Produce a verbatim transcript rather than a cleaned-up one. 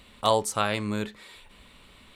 Alzheimer.